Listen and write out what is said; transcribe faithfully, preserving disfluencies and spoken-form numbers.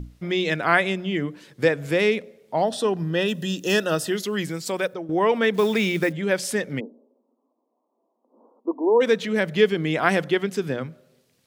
me and I in you, that they also may be in us. Here's the reason, so that the world may believe that you have sent me. The glory that you have given me, I have given to them,